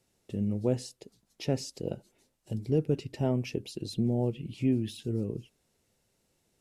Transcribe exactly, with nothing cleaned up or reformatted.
in West Chester and Liberty Townships is Maud Hughes Road.